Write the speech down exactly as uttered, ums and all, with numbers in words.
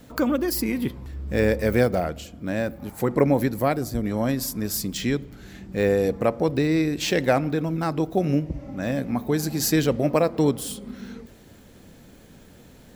A Câmara decide. É, é verdade, né? Foi promovido várias reuniões nesse sentido, é, para poder chegar num denominador comum, né? Uma coisa que seja bom para todos.